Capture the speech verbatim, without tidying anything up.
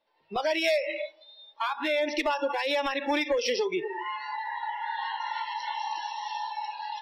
मगर ये आपने एम्स की बात उठाई है, हमारी पूरी कोशिश होगी।